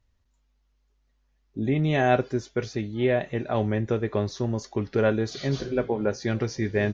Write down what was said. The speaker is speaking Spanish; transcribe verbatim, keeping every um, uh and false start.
Línea Artes perseguía el aumento de consumos culturales entre la población residente en Buenos Aires.